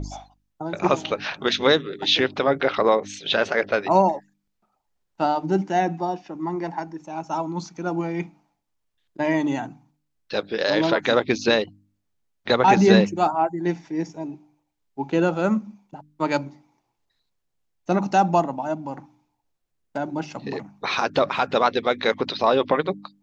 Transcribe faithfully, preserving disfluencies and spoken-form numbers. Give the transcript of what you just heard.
عملت كده اصلا برضه. مش مهم، مش شربت مانجا خلاص مش عايز حاجه تانية. اه. ففضلت قاعد بقى اشرب مانجا لحد ساعة ساعة ونص كده، ابويا ايه لقاني يعني. طب آه، يلا روح. فجابك ازاي؟ جابك قعد ازاي؟ يمشي بقى، قعد يلف يسأل وكده فاهم، لحد ما جابني. بس انا كنت قاعد بره بعيط بره، كنت قاعد بشرب بره. حتى حتى بعد المانجا كنت بتعيط برضك؟